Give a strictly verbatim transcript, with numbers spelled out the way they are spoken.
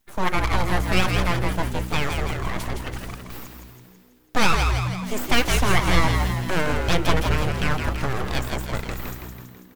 for over three hundred fifty thousand dollars. But he stopped short of um, identifying Al Capone as his witness.